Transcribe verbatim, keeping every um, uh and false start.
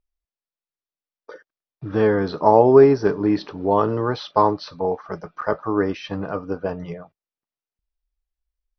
There is always at least one responsible for the preparation of the venue.